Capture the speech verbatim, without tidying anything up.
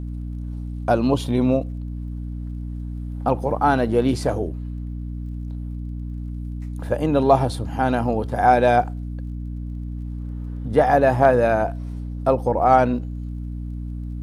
المسلم القرآن جليسه، فإن الله سبحانه وتعالى جعل هذا القرآن